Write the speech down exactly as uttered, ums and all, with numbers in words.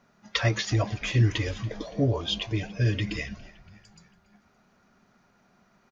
takes the opportunity of a pause to be heard again.